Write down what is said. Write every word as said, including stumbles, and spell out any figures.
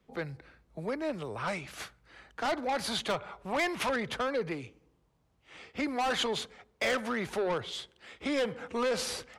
and win in life. God wants us to win for eternity. He marshals every force. He enlists